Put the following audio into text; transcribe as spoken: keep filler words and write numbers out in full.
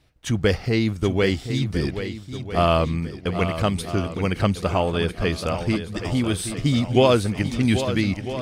to behave the way he did um, when it comes to when it comes to the holiday of Pesach. He he was he was and continues to be